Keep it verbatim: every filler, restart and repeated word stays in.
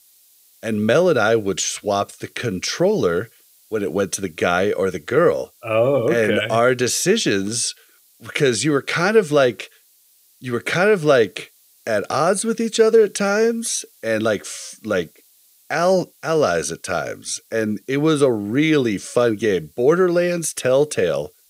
And Melody would swap the controller when it went to the guy or the girl. Oh, okay. And our decisions, because you were kind of like, you were kind of like at odds with each other at times, and like like al- allies at times. And it was a really fun game. Borderlands Telltale